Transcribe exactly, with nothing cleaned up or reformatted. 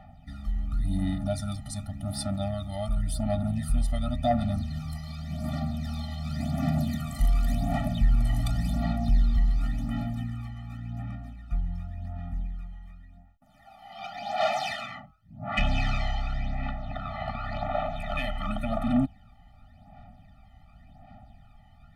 E graças a Deus eu aposentei profissional agora, hoje sou uma grande influência pra garotada, né? É, pra mim tava tudo muito